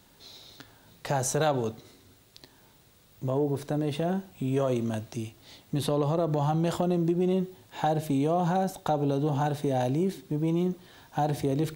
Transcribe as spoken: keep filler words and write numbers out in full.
کسره بود، با او گفته میشه یای مدی. مثال ها را با هم میخوانیم. ببینین حرف یا هست، قبل دو حرف الف. ببینین حرف الف